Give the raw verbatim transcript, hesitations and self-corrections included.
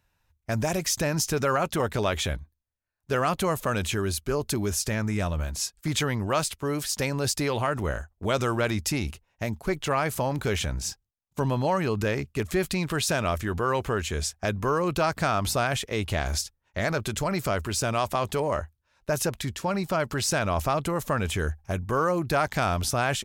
And that extends to their outdoor collection. Their outdoor furniture is built to withstand the elements, featuring rust-proof stainless steel hardware, weather-ready teak, and quick-dry foam cushions. For Memorial Day, get fifteen percent off your Burrow purchase at burrow.com slash ACAST and up to twenty-five percent off outdoor. That's up to twenty-five percent off outdoor furniture at burrow.com slash